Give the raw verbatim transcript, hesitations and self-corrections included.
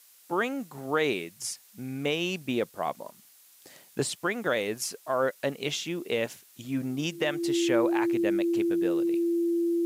spring grades may be a problem. The spring grades are an issue if you need them to show academic capability.